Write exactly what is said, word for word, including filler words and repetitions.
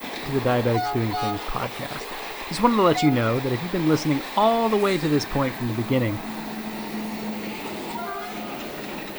to the Diabetic Stewing Things podcast. Just wanted to let you know that if you've been listening all the way to this point from the beginning,